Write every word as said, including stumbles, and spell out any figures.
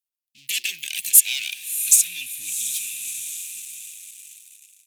Gadar da aka tsara a saman kogi.